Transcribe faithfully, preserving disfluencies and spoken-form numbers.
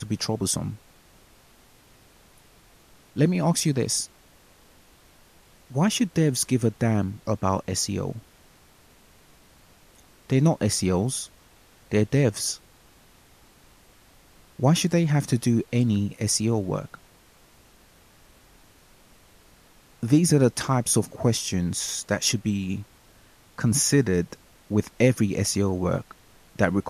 to be troublesome. Let me ask you this. Why should devs give a damn about S E O? They're not S E Os, they're devs. Why should they have to do any S E O work? These are the types of questions that should be considered with every S E O work that requires